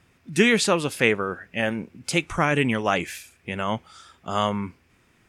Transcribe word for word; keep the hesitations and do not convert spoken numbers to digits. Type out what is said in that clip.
do yourselves a favor and take pride in your life, you know? Um,